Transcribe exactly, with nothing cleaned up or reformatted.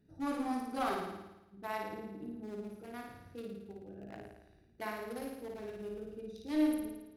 hormozgani, در این hormozgan خیلی فوق‌العاده است. در روی فوق‌العاده لوکیشن